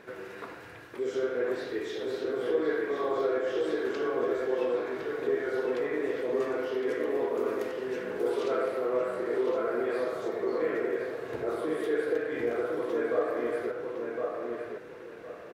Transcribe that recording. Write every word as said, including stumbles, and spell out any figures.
бюджетная обеспеченность. Условия продолжали решение бюджетного расположения перераспределения экономики государственного регулярного месяца управления, отсутствие стабильной расходной базы места.